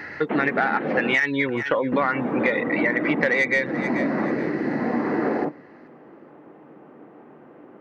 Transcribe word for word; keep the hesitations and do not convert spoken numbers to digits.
نبقى احسن يعني، وان شاء الله عن يعني في ترقية جاية.